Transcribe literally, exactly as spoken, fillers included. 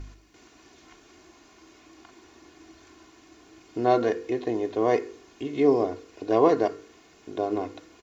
надо это не твои дела, а давай донат.